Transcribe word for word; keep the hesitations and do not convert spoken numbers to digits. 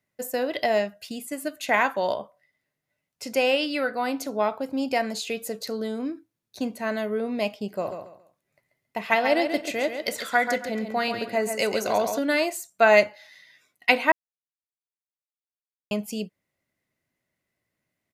Episode of Pieces of Travel. Today you are going to walk with me down the streets of Tulum, Quintana Roo, Mexico. The highlight, highlight of the trip, trip is hard, hard to pinpoint, pinpoint because, because it was, it was also all... nice, but I'd have fancy